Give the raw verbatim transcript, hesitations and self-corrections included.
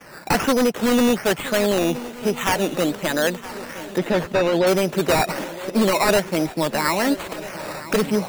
Actually, when he came to me for training, he hadn't been centered because they were waiting to get, you know, other things more balanced. But if you